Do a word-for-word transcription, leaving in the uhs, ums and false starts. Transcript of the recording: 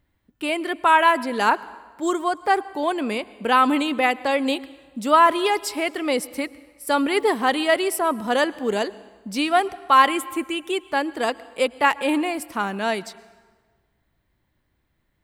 केन्द्रपाड़ा जिलाक पूर्वोत्तर कोनमे ब्राह्मणी बैतरणीक ज्वारीय क्षेत्रमे स्थित समृद्ध हरियरीसँ भरल पूरल जीवन्त पारिस्थितिकी तन्त्रक एकटा एहने स्थान अछि।